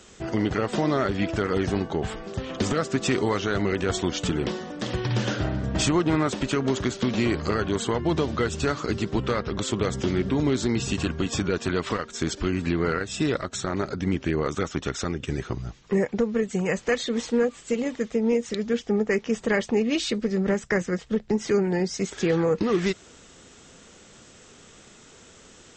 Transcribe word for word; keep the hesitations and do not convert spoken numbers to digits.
У микрофона Виктор Изюмков. Здравствуйте, уважаемые радиослушатели. Сегодня у нас в петербургской студии «Радио Свобода» в гостях депутат Государственной Думы, заместитель председателя фракции «Справедливая Россия» Оксана Дмитриева. Здравствуйте, Оксана Генриховна. Добрый день. А старше восемнадцати лет, это имеется в виду, что мы такие страшные вещи будем рассказывать про пенсионную систему? Ну, ведь...